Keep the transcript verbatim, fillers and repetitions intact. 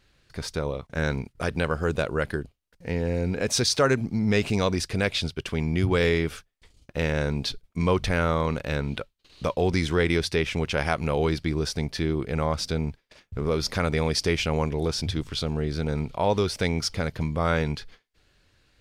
Costello. And I'd never heard that record. And it's, I started making all these connections between New Wave and Motown and the oldies radio station, which I happen to always be listening to in Austin. It was kind of the only station I wanted to listen to for some reason. And all those things kind of combined